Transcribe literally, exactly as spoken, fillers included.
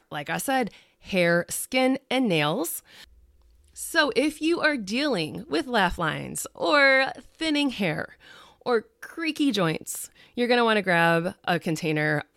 like I said, hair, skin, and nails. So if you are dealing with laugh lines or thinning hair or creaky joints, you're going to want to grab a container